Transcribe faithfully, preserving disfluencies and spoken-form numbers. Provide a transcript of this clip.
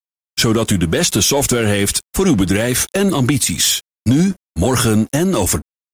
zodat u de beste software heeft voor uw bedrijf en ambities. Nu, morgen en over